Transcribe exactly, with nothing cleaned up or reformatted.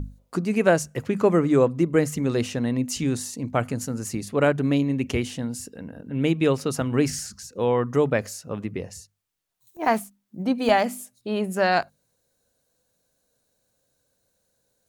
Could you give us a quick overview of deep brain stimulation and its use in Parkinson's disease? What are the main indications and, and maybe also some risks or drawbacks of D B S? Yes, D B S is a